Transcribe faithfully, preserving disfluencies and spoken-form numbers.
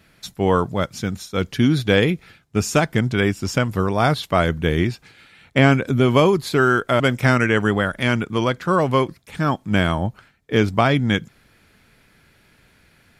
for what since uh, Tuesday the second. Today's the seventh, for the last five days. And the votes are uh, been counted everywhere. And the electoral vote count now is Biden at